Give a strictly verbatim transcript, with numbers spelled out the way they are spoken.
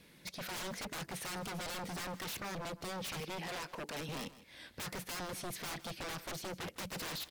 की फायरिंग से पाकिस्तान के ज़ेर इंतजाम कश्मीर में तीन शहरी हलाक हो गए हैं। पाकिस्तान ने सीज़फायर की खिलाफ वर्जियों पर एहतजाज